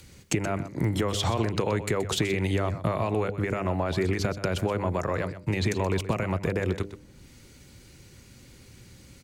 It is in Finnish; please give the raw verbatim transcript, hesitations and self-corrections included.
Jos hallinto-oikeuksiin ja alueviranomaisiin lisättäisiin voimavaroja, niin silloin olisi paremmat edellytykset